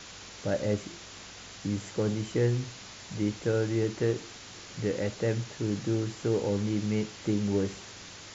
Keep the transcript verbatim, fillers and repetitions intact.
but as his condition deteriorated the attempt to do so only made thing worse